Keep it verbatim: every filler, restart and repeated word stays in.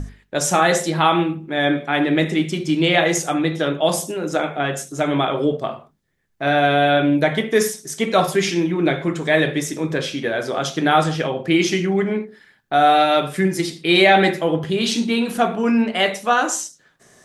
Das heißt, die haben ähm, eine Mentalität, die näher ist am Mittleren Osten als, sagen wir mal, Europa. Ähm, da gibt es, es gibt auch zwischen Juden dann kulturelle bisschen Unterschiede. Also aschkenasische, europäische Juden äh, fühlen sich eher mit europäischen Dingen verbunden, etwas.